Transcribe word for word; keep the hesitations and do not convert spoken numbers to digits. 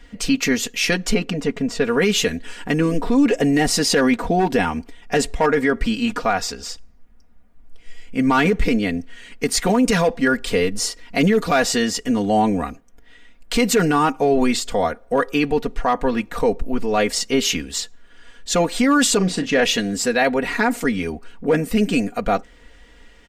teachers should take into consideration and to include a necessary cool down as part of your P E classes. In my opinion, it's going to help your kids and your classes in the long run. Kids are not always taught or able to properly cope with life's issues. So here are some suggestions that I would have for you when thinking about